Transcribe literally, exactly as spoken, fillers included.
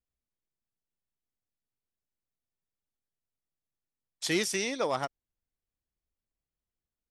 Sí, sí, lo vas a...